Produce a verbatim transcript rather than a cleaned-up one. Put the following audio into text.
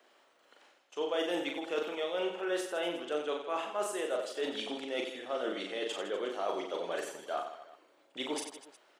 조 바이든 미국 대통령은 팔레스타인 무장정파 하마스에 납치된 이국인의 귀환을 위해 전력을 다하고 있다고 말했습니다. 미국